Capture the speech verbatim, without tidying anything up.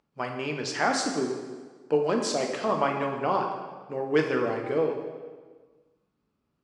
My name is Hassebu, but whence I come I know not, nor whither I go.